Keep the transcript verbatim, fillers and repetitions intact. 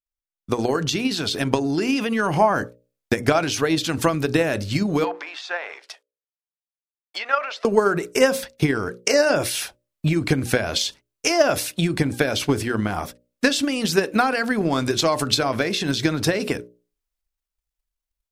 the Lord Jesus and believe in your heart that God has raised him from the dead, you will be saved. You notice the word if here. If you confess. If you confess with your mouth. This means that not everyone that's offered salvation is going to take it.